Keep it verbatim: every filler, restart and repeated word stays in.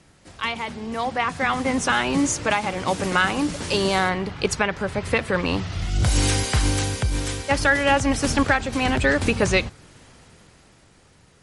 I had no background in signs, but I had an open mind, and it's been a perfect fit for me. I started as an assistant project manager because it